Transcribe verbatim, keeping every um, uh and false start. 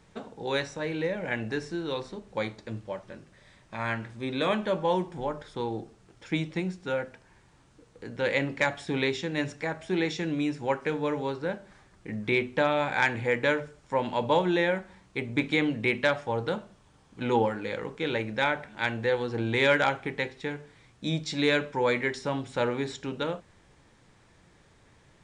O S I layer, and this is also quite important. And we learnt about what, so three things, that the encapsulation encapsulation means whatever was the data and header from above layer, it became data for the lower layer, okay, like that. And there was a layered architecture. Each layer provided some service to the